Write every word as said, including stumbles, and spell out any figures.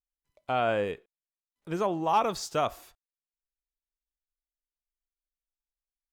uh, there's a lot of stuff